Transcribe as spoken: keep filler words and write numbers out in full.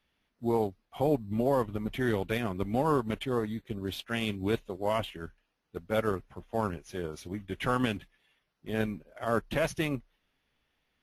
will hold more of the material down. The more material you can restrain with the washer, the better performance is. So we've determined in our testing